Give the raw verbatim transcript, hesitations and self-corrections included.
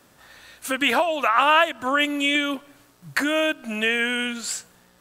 For behold, I bring you good news